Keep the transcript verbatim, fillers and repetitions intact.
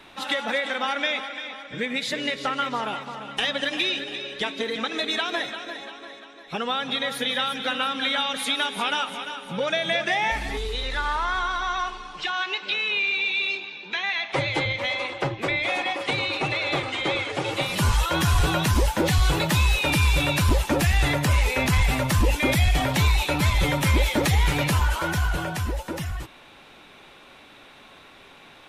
के भरे दरबार में विभीषण ने ताना मारा, ऐ बजरंगी क्या तेरे मन में भी राम है? हनुमान जी ने श्री राम का नाम लिया और सीना फाड़ा, बोले ले दे राम जानकी बैठे हैं मेरे सीने में, जानकी बैठे हैं मेरे सीने में।